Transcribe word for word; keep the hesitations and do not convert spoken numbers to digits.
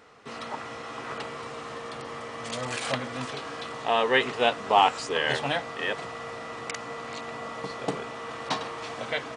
Where we plug it into? Uh, right into that box there. This one here? Yep. So it, okay.